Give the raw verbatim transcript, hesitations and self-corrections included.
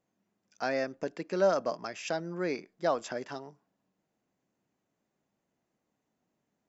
I am particular about my Shan Rui Yao Cai Tang.